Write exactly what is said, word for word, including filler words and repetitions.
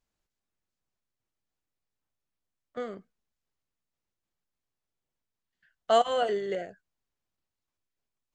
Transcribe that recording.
Hum. Olha.